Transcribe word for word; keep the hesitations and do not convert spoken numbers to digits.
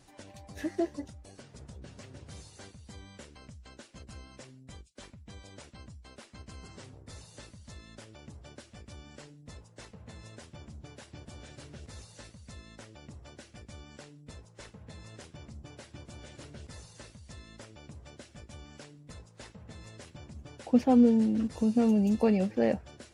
고삼은, 고삼은 인권이 없어요.